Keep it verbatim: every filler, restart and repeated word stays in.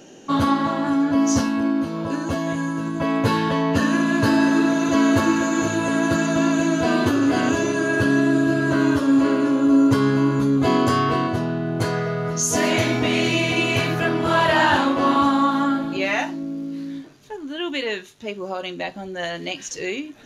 People holding back on the next ooh.